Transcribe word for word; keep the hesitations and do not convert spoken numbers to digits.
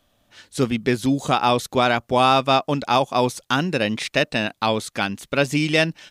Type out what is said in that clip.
sowie Besucher aus Guarapuava und auch aus anderen Städten aus ganz Brasilien